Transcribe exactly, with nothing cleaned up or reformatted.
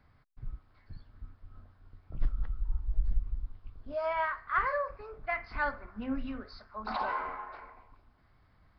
Yeah, I don't think that's how the new you is supposed to be.